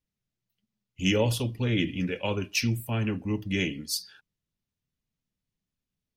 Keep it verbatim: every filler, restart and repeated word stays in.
He also played in the other two final group games.